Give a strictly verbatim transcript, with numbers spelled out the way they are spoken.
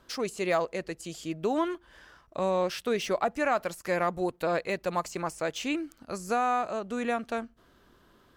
Большой сериал — это «Тихий Дон». Что еще? Операторская работа — это Максим Осадчий за «Дуэлянта».